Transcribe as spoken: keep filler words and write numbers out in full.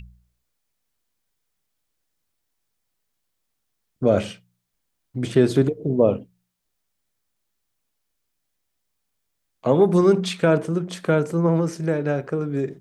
Var. Bir şey söyleyeyim mi? Var. Ama bunun çıkartılıp çıkartılmamasıyla alakalı bir